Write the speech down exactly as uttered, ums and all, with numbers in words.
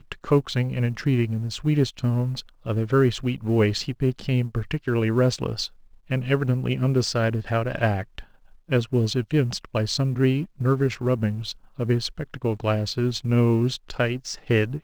coaxing and entreating in the sweetest tones of a very sweet voice, he became particularly restless, and evidently undecided how to act, as was evinced by sundry nervous rubbings of his spectacle glasses, nose, tights, head,